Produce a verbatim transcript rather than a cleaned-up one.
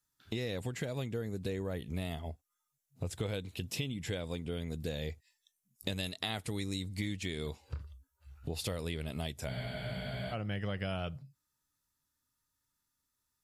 Yeah, if we're traveling during the day right now, let's go ahead and continue traveling during the day. And then after we leave Guju, we'll start leaving at nighttime. How to make like a